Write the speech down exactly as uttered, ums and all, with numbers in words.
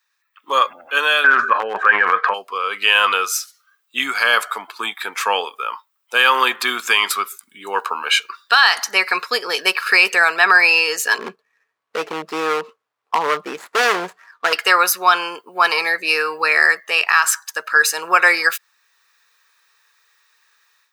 Well, and that is the whole thing of a tulpa, again, is you have complete control of them. They only do things with your permission. But they're completely, they create their own memories, and they can do all of these things. Like, there was one, one interview where they asked the person, what are your